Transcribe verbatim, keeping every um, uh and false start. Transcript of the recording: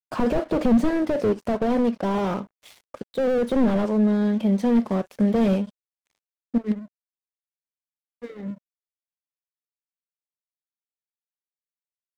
가격도 괜찮은 데도 있다고 하니까 그쪽을 좀 알아보면 괜찮을 것 같은데. 음. 음.